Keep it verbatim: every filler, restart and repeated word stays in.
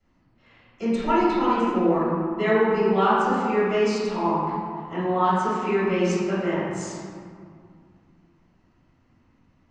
In twenty twenty-four, there will be lots of fear-based talk and lots of fear-based events.